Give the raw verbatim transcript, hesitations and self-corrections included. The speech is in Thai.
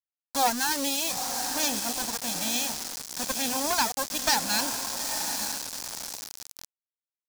ก่อนหน้านี้ผู้หญิงทำตัวปกติดีเธอจะไปรู้หรอว่าเขาคิดแบบนั้น